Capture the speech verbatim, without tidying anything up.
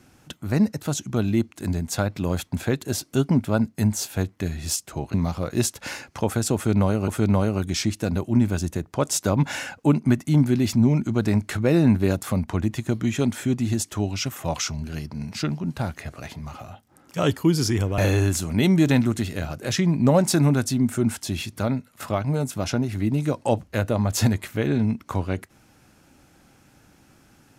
Wenn etwas überlebt in den Zeitläuften, fällt es irgendwann ins Feld der Historienmacher, ist Professor für Neuere, für Neuere Geschichte an der Universität Potsdam. Und mit ihm will ich nun über den Quellenwert von Politikerbüchern für die historische Forschung reden. Schönen guten Tag, Herr Brechenmacher. Ja, ich grüße Sie, Herr Weil. Also, nehmen wir den Ludwig Erhard. Erschien neunzehnhundertsiebenundfünfzig. Dann fragen wir uns wahrscheinlich weniger, ob er damals seine Quellen korrekt